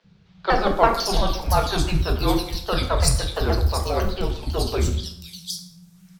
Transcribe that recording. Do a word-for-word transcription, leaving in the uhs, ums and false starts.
Cada part forma els marges interiors històricament castellans parlants del sud del país.